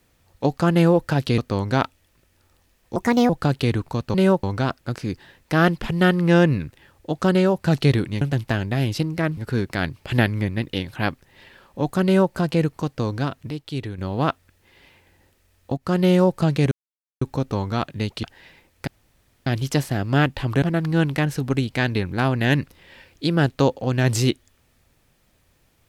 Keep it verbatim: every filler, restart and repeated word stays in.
โอคาเนโอคาเกรุโตะโอคาเนโอคาเกรุโกโตะเนโอโตะก็คือการพนันเงินโอคาเนโอคาเกรุเนี่ยต่างๆได้เช่นกันก็คือการพนันเงินนั่นเองครับโอคาเนโอคาเกรุโกโตะができるのはโอคาเนโอคาเกรุโกโตะができるการที่จะสามารถทำเรื่องพนันเงินการสูบบุหรี่การดื่มเหล้านั้นอิมาโตะโอนาจิ